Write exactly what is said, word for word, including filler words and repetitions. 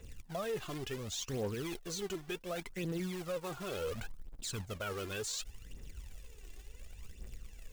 "My hunting story isn't a bit like any you've ever heard," said the Baroness.